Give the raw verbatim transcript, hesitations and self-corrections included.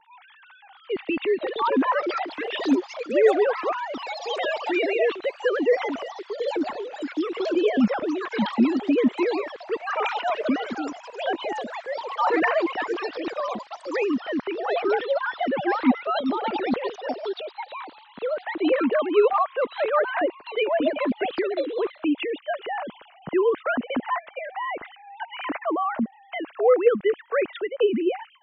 It features an automatic transmission, rear wheel drive, three liter six cylinder engine, using B M W H U V interior with powerful amenities such as automatic temperature control, rain sensing wipers, and a blind spot monitoring system. B M W also prioritized safety and security with features such as dual front impact airbags, advanced alarm, and four-wheel disc brakes with A B S.